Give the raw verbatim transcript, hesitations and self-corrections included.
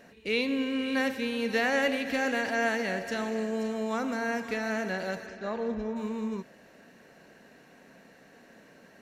إن في ذلك لآية وما كان أكثرهم